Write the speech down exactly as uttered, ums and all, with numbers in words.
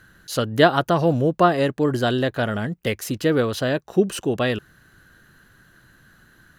सध्या आतां हो मोपा एयरपोर्ट जाल्ल्या कारणान टॅक्सीच्या वेवसायाक खूब स्कोप आयला.